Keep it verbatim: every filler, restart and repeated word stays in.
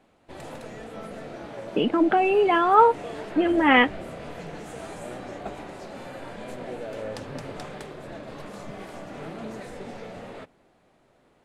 Chị không có ý đó. Nhưng mà